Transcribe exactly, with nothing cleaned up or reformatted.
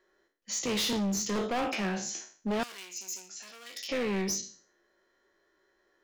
The station still broadcasts, nowadays using satellite carriers.